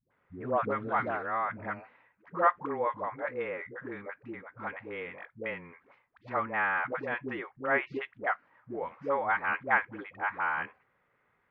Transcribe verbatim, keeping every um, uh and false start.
รอดทั้งความอยู่รอดทั้งครอบครัวของพระเอกก็คือแมทธิว แมคคอนเฮย์เนี่ยเป็นชาวนาเพราะฉะนั้นจะอยู่ใกล้ชิดกับห่วงโซ่อาหารการผลิตอาหาร